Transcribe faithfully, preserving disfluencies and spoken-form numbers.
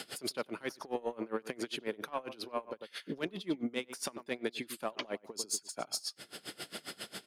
some stuff in high school, and there were things that you made in college as well. But when did you make something that you felt like was a success?